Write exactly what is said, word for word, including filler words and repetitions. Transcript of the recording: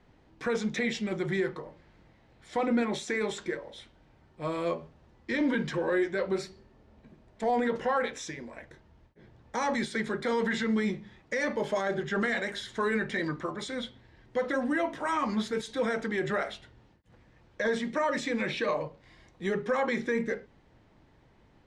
presentation of the vehicle, fundamental sales skills, uh, inventory that was falling apart, it seemed like. Obviously, for television, we amplified the dramatics for entertainment purposes, but there are real problems that still have to be addressed. As you've probably seen in the show, you would probably think that